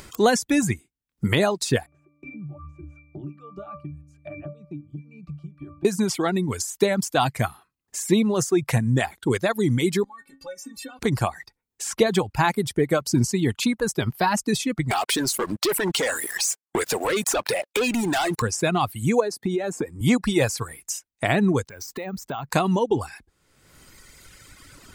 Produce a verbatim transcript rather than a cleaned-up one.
Less busy. Mail check. Invoices, legal documents, and everything you need to keep your business running with Stamps dot com. Seamlessly connect with every major marketplace and shopping cart. Schedule package pickups and see your cheapest and fastest shipping options from different carriers. With rates up to eighty-nine percent off U S P S and U P S rates. And with the Stamps dot com mobile app.